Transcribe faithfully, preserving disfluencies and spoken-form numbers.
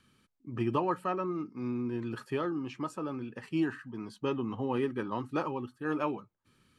بيدور فعلا ان الاختيار مش مثلا الاخير بالنسبه له ان هو يلجا للعنف، لا هو الاختيار الاول.